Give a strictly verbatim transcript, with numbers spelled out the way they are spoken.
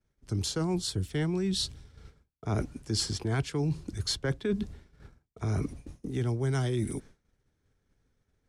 themselves, their families. Uh, this is natural, expected. Um, you know, when I